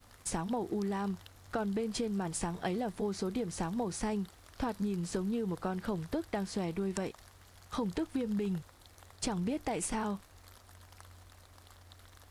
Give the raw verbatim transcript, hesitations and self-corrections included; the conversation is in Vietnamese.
sáng màu u lam, còn bên trên màn sáng ấy là vô số điểm sáng màu xanh, thoạt nhìn giống như một con khổng tước đang xòe đuôi vậy. Khổng tước Viêm Bình. Chẳng biết tại sao